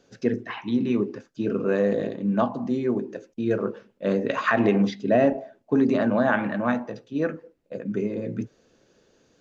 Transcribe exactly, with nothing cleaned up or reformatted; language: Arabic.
التفكير التحليلي والتفكير النقدي والتفكير حل المشكلات. كل دي أنواع من أنواع التفكير